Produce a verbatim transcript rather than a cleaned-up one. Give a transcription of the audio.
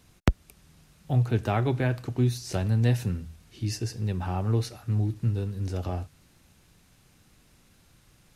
Onkel Dagobert grüßt seine Neffen, hieß es in dem harmlos anmutenden Inserat.